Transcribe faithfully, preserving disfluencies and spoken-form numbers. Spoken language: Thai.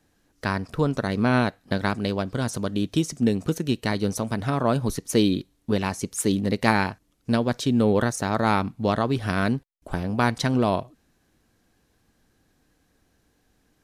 การท่วนไตรมาสนะครับในวันพฤหัสบดีที่สิบเอ็ดพฤศจิกายนสองพันห้าร้อยหกสิบสี่เวลา สิบสี่นาฬิกาณวัดชิโนรัสารามวรวิหารแขวงบ้านช่างหล่อ